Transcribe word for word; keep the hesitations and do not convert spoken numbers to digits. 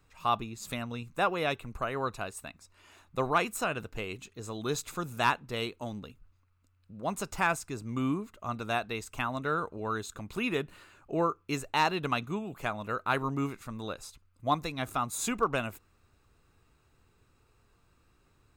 hobbies, family. That way I can prioritize things. The right side of the page is a list for that day only. Once a task is moved onto that day's calendar or is completed or is added to my Google Calendar, I remove it from the list. One thing I found super beneficial